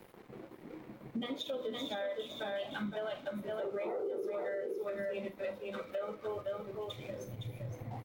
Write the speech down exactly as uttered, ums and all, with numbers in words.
Menstrual discharge, discharge, umbilical, umbilical rare disorders, disorders, umbilical, umbilical,